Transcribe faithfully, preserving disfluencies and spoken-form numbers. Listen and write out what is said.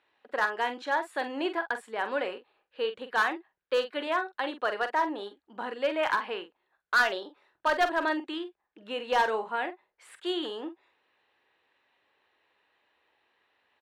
रांगांच्या सन्निध असल्यामुळे हे ठिकाण टेकड्या आणि पर्वतांनी भरलेले आहे आणि पदभ्रमंती, गिर्यारोहण, स्कीइंग,